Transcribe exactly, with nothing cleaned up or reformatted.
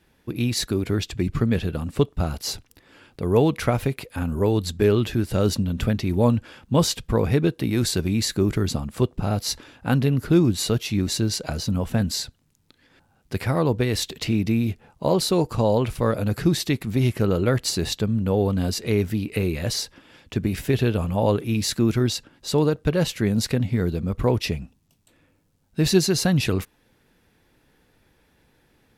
e-scooters to be permitted on footpaths. The Road Traffic and Roads Bill two thousand twenty-one must prohibit the use of e-scooters on footpaths and include such uses as an offence. The Carlow-based T D also called for an acoustic vehicle alert system known as A V A S to be fitted on all e-scooters so that pedestrians can hear them approaching. This is essential